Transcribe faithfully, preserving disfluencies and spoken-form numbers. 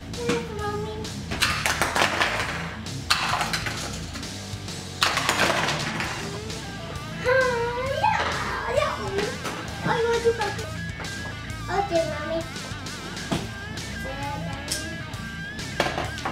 Okay, Mommy.